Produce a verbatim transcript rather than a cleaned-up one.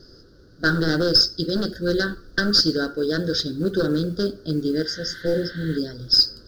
Bangladesh y Venezuela han sido apoyándose mutuamente en diversos foros mundiales.